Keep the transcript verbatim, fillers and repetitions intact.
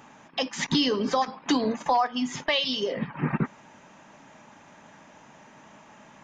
excuse or two for his failure.